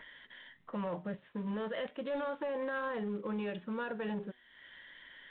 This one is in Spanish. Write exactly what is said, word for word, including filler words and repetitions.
como pues no es que yo no sé nada del universo Marvel, entonces